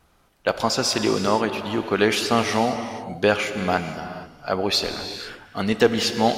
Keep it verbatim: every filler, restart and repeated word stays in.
La princesse Éléonore étudie au collège Saint-Jean Berchmans à Bruxelles, un établissement